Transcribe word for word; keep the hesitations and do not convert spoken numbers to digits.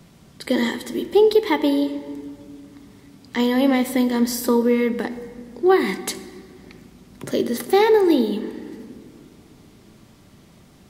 It's gonna have to be Pinky Peppy. I know you might think I'm so weird, but what? Play this family.